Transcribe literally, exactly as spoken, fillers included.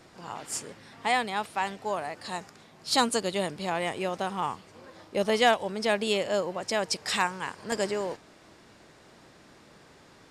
不好吃。还有你要翻过来看，像这个就很漂亮，有的哈，有的叫我们叫烈萼，我叫吉康啊，那个就